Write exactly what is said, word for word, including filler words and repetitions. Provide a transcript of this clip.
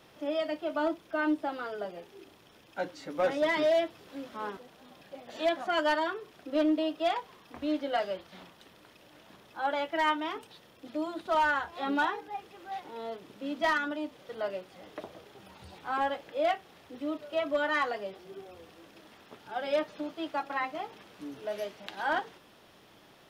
ये देखिए बहुत कम सामान लगे। अच्छा बस या एक हाँ एक सौ ग्राम भिंडी के बीज लगे और एकरा में दो सौ एम एल बीजा अमृत लगे और एक जूट के बोरा लगे और एक सूती कपड़ा के लगे और